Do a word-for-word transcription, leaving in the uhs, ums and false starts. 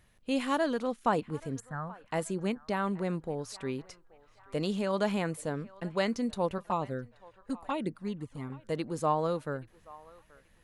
He had a little fight with himself as he went down Wimpole Street. Then he hailed a hansom and went and told her father, who quite agreed with him that it was all over.